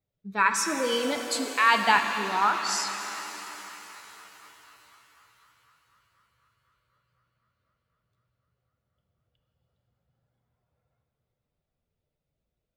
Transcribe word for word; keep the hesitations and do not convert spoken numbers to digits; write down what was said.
Vaseline to add that gloss.